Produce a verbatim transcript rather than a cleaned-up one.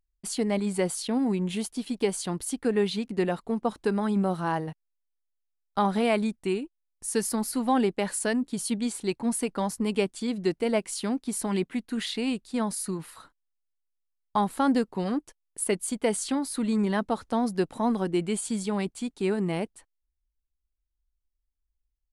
rationalisation ou une justification psychologique de leur comportement immoral. En réalité, ce sont souvent les personnes qui subissent les conséquences négatives de telles actions qui sont les plus touchées et qui en souffrent. En fin de compte, cette citation souligne l'importance de prendre des décisions éthiques et honnêtes,